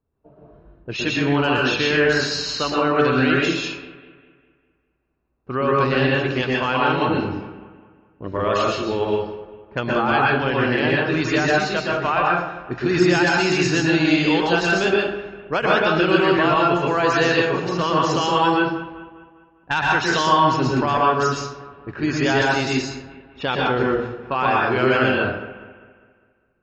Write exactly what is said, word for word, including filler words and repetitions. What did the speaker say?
There should be one on a chair somewhere within reach. Throw up a hand if you can't find one, and one of our ushers will come by and point your hand. Ecclesiastes chapter five. Ecclesiastes is in the Old Testament, right about the middle of your Bible, before Isaiah, before Song of Solomon, after Psalms and Proverbs. Ecclesiastes chapter five. We are in a